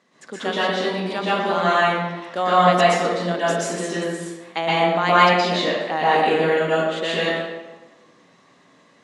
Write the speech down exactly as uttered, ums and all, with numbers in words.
School Junction, you can jump online, go on Facebook to Note Sisters, and buy a t-shirt, uh, either a Note shirt